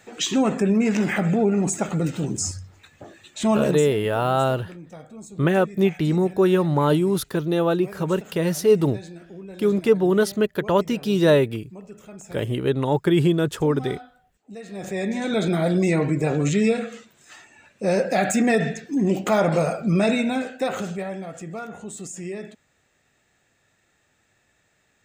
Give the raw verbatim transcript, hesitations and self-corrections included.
شنو التلميذ اللي نحبوه لمستقبل تونس؟ अरे यार, मैं अपनी टीमों को यह मायूस करने वाली खबर कैसे दूं कि उनके बोनस में कटौती की जाएगी। कहीं वे नौकरी ही न छोड़ दें। لجنة ثانية لجنة علمية وبيداغوجية اعتماد مقاربة مرنة تأخذ بعين الاعتبار الخصوصيات